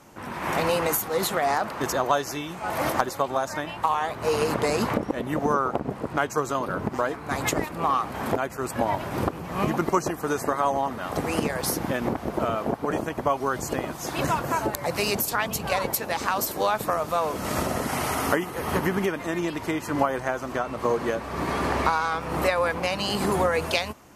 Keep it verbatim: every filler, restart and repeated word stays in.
My name is Liz Rabb. It's L I Z. How do you spell the last name? R A A B. And you were Nitro's owner, right? Nitro's mom. Nitro's mom. Mm-hmm. You've been pushing for this for how long now? Three years. And uh, what do you think about where it stands? I think it's time to get it to the House floor for a vote. Are you, have you been given any indication why it hasn't gotten a vote yet? Um, there were many who were against